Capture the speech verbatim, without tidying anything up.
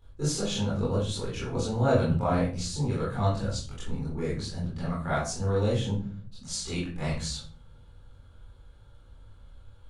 This session of the legislature was enlivened by a singular contest between the Whigs and the Democrats in relation to the state banks.